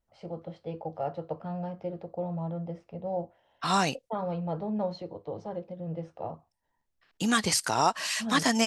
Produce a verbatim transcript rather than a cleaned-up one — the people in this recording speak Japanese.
仕事していこうか、ちょっと考えているところもあるんですけど、はい。さんは今どんなお仕事をされてるんですか？今ですか？はい。まだね、